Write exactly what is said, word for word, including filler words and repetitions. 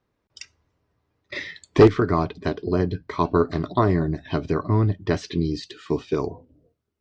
They forgot that lead, copper, and iron have their own destinies to fulfill.